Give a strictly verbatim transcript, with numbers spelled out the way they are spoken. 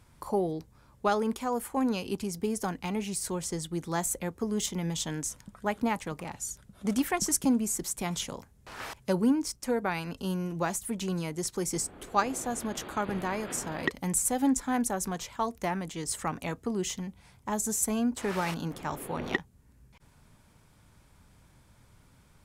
Coal. While in California it is based on energy sources with less air pollution emissions, like natural gas. The differences can be substantial. A wind turbine in West Virginia displaces twice as much carbon dioxide and seven times as much health damages from air pollution as the same turbine in California.